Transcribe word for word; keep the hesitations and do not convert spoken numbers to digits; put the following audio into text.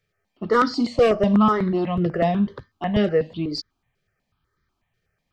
Darcy saw them lying there on the ground. I know they're freezing.